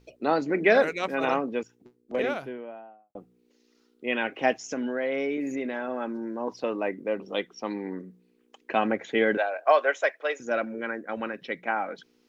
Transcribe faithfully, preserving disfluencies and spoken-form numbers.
No, it's been good. Enough, you know, uh, just waiting yeah. to, uh, you know, catch some rays. You know, I'm also like, there's like some comics here that, oh, there's like places that I'm gonna, I want to check out.